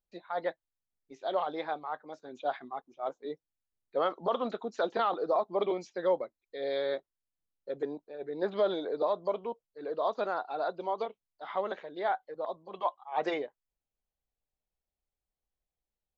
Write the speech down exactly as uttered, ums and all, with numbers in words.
حاجه يسالوا عليها، معاك مثلا شاحن، معاك مش عارف ايه. تمام. برضو انت كنت سالتني على الاضاءات برضو ونسيت اجاوبك. آه بالنسبه للاضاءات برضو، الاضاءات انا على قد ما اقدر احاول اخليها اضاءات برضو عاديه.